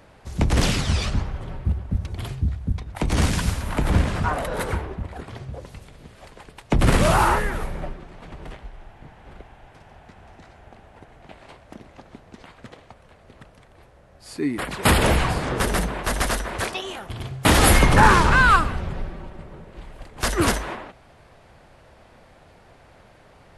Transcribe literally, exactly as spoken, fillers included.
See you. Damn. Ah!